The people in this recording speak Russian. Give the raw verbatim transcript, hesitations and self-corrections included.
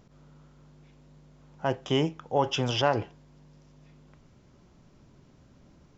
окей очень жаль